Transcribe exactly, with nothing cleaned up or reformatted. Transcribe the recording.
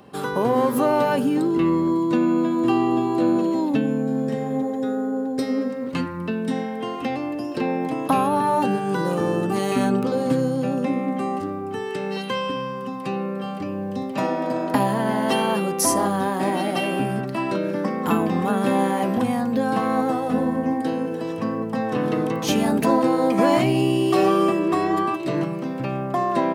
over you. All alone and blue, outside on my window, gentle rain